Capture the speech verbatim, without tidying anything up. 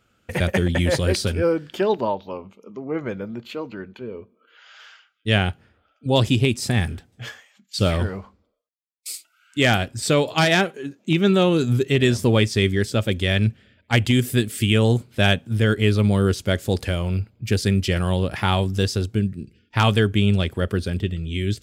that they're useless and it killed all of them, the women and the children too. Yeah. Well, he hates sand. So true. Yeah. So I, even though it is the white savior stuff again, I do th- feel that there is a more respectful tone just in general, how this has been, how they're being like represented and used.